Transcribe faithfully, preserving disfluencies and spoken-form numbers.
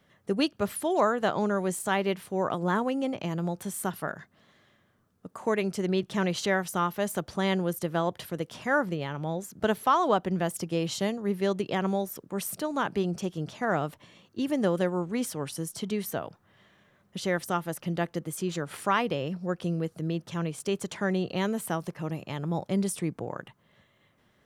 The week before, the owner was cited for allowing an animal to suffer. According to the Meade County Sheriff's Office, a plan was developed for the care of the animals, but a follow-up investigation revealed the animals were still not being taken care of, even though there were resources to do so. The Sheriff's Office conducted the seizure Friday, working with the Meade County State's Attorney and the South Dakota Animal Industry Board.